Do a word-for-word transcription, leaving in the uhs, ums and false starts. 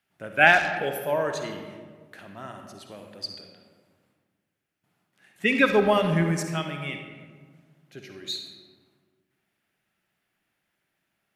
But that authority commands as well, doesn't it? Think of the one who is coming in to Jerusalem.